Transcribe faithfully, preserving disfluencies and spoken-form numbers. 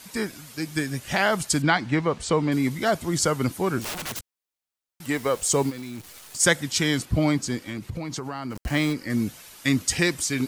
the, the, the, the Cavs to not give up so many. If you got three seven footers, give up so many second chance points and, and points around the paint and and tips and,